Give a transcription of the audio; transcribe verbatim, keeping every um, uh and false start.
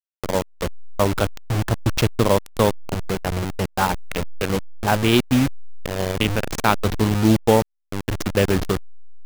rotto, un, un cappuccetto rotto completamente largo, se non la vedi eh, riversato con un buco mentre beve il tuo